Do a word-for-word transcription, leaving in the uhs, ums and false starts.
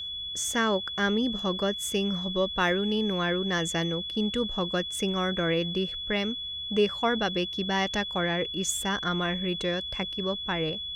চাওক, আমি ভগৎ সিং হ'ব পাৰো নে নোৱাৰো নাজানো, কিন্তু ভগৎ সিঙৰ দৰে দেশপ্ৰেম, দেশৰ বাবে কিবা এটা কৰাৰ ইচ্ছা আমাৰ হৃদয়ত থাকিব পাৰে।